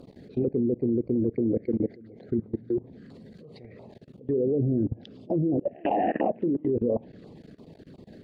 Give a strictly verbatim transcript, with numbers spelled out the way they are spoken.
Looking, looking, looking, looking, looking, looking, looking. Okay, I'll do that one hand. One hand out through the ears off.